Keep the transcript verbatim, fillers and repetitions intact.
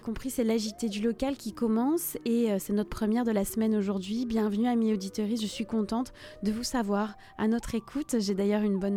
compris, c'est l'A J T du local qui commence et c'est notre première de la semaine aujourd'hui. Bienvenue amis auditeuristes, je suis contente de vous savoir à notre écoute. J'ai d'ailleurs une bonne